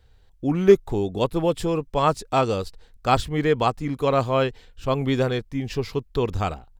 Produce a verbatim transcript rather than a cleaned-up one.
উল্লেখ্য, গত বছর পাঁচ আগস্ট কাশ্মীরে বাতিল করা হয় সংবিধানের তিনশো সত্তর ধারা